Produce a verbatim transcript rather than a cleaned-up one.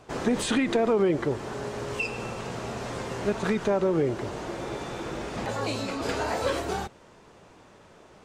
Dit is Rita de winkel. Dit is Rita de winkel.